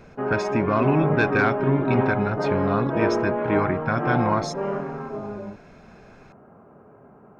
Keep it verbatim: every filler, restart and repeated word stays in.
Festivalul de Teatru Internațional este prioritatea noastră.